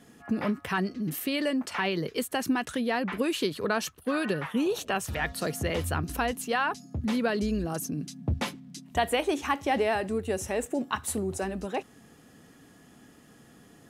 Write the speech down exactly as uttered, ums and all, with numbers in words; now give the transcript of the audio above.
Ecken und Kanten, fehlen Teile. Ist das Material brüchig oder spröde? Riecht das Werkzeug seltsam? Falls ja, lieber liegen lassen. Tatsächlich hat ja der Do-it-yourself-Boom absolut seine Berechtigung.